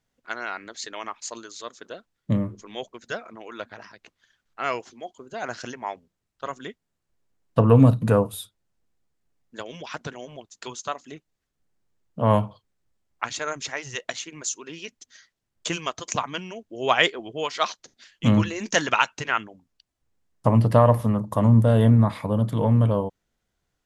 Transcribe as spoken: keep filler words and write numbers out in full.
انا عن نفسي لو انا حصل لي الظرف ده مم. وفي الموقف ده، انا اقول لك على حاجه. انا لو في الموقف ده انا هخليه مع امه. تعرف ليه؟ طب لو ما هتتجوز؟ لو امه، حتى لو امه تتجوز، تعرف ليه؟ اه. عشان انا مش عايز اشيل مسؤوليه كلمه تطلع منه وهو عاقل وهو شحط، يقول مم. لي انت اللي بعدتني عن امي. طب انت تعرف ان القانون بقى يمنع حضانة الام لو